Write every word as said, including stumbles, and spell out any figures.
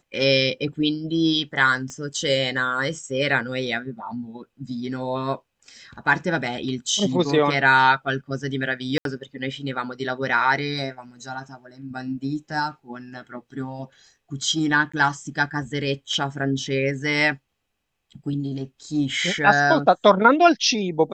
e, e quindi pranzo, cena e sera noi avevamo vino, a parte vabbè il cibo che Infusione. era qualcosa di meraviglioso perché noi finivamo di lavorare, avevamo già la tavola imbandita con proprio cucina classica casereccia francese, quindi le quiche. Ascolta, tornando al cibo,